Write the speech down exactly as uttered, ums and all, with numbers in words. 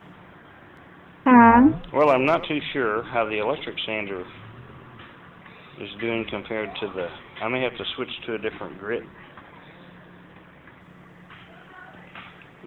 Huh? Well, I'm not too sure how the electric sander is doing compared to the... I may have to switch to a different grit.